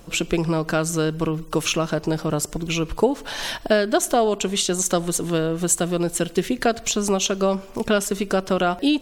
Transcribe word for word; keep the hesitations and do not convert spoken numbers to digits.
przepiękne okazy borówków szlachetnych oraz podgrzybków. Dostał oczywiście, został wystawiony certyfikat przez naszego klasyfikatora i